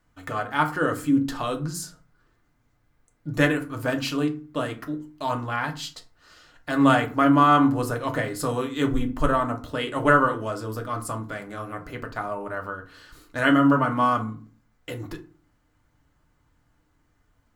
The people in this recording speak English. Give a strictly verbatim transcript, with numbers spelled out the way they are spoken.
my God, after a few tugs, then it eventually like unlatched. And like my mom was like, okay, so it, we put it on a plate or whatever it was. It was like on something, you know, on a paper towel or whatever. And I remember my mom and